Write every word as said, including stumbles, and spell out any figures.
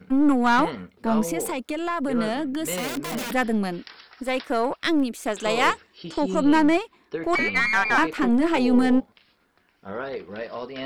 न'आव गंसे साइकेल लाबोनो गोसो जादोंमोन जायखौ आंनि फिसाज्लाया थख्रबनानै थांनो हायोमोन